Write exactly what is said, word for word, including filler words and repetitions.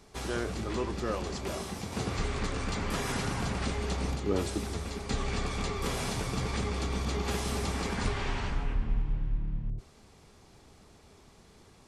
And the little girl as well. Where's the girl?